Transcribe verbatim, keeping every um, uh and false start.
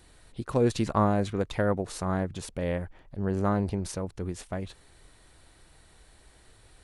He closed his eyes with a terrible sigh of despair and resigned himself to his fate.